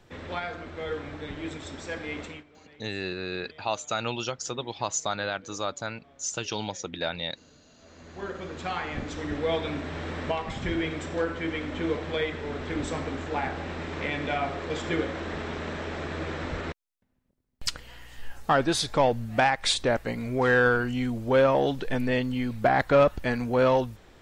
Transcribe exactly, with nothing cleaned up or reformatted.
Ee, hastane olacaksa da bu hastanelerde zaten staj olmasa bile hani All right, this is called backstepping, where you weld and then you back up and weld